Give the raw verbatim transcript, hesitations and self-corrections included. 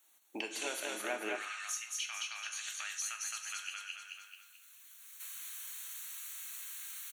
The turf and gravel seems charged as if by a sudden explosion.